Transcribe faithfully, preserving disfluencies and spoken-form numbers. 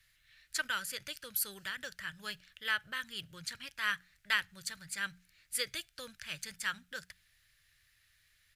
Trong đó, diện tích tôm sú đã được thả nuôi là ba nghìn bốn trăm héc ta, đạt một trăm phần trăm. Diện tích tôm thẻ chân trắng được